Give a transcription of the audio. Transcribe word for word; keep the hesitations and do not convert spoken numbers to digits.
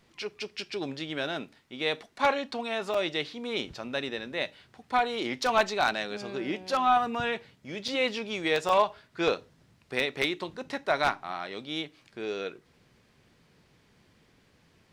쭉쭉쭉쭉 움직이면은 이게 폭발을 통해서 이제 힘이 전달이 되는데 폭발이 일정하지가 않아요. 그래서 음. 그 일정함을 유지해주기 위해서 그 배, 배기통 끝에다가 아, 여기 그